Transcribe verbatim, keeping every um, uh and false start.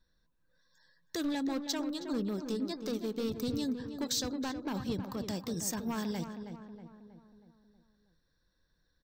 Từng là một trong những người nổi tiếng nhất tê vê bê, thế nhưng cuộc sống bán bảo hiểm của tài tử xa hoa lại